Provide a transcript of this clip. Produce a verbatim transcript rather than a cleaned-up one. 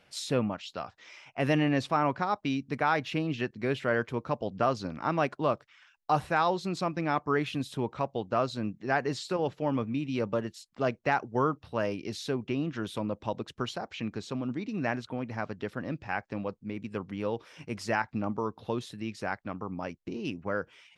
so much stuff. And then in his final copy, the guy changed it, the ghostwriter, to a couple dozen. I'm like, look, a thousand something operations to a couple dozen, that is still a form of media, but it's like that wordplay is so dangerous on the public's perception, because someone reading that is going to have a different impact than what maybe the real exact number or close to the exact number might be, where